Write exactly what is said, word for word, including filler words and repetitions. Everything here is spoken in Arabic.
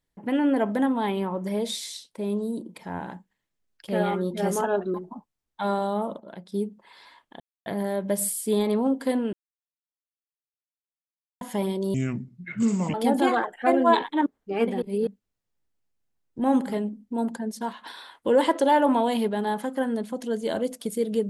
اتمنى ان ربنا ما يعودهاش تاني ك ك ك- يعني كسبب. كمرض. اه اكيد. آه بس يعني ممكن، فيعني كان فيها نعوضها بقى، حاجات حلوة نحاول انا مش، نعيدها. ممكن ممكن صح. والواحد طلع له مواهب. انا فاكره ان الفتره دي قريت كتير جدا